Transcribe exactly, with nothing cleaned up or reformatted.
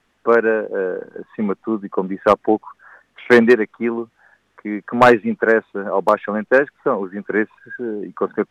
para, uh, acima de tudo, e como disse há pouco, defender aquilo que, que mais interessa ao Baixo Alentejo, que são os interesses uh, e, consequentemente,